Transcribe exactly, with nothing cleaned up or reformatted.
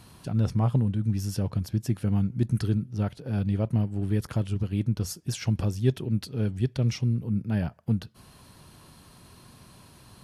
anders machen und irgendwie ist es ja auch ganz witzig, wenn man mittendrin sagt, äh, nee, warte mal, wo wir jetzt gerade drüber reden, das ist schon passiert und äh, wird dann schon und naja, und